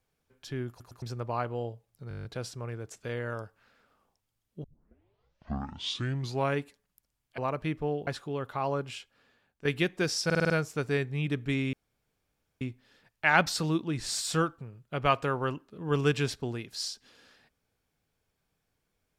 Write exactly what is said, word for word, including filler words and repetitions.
to claims in the Bible and the testimony that's there, it seems like a lot of people, high school or college, they get this sense that they need to be absolutely certain about their re- religious beliefs.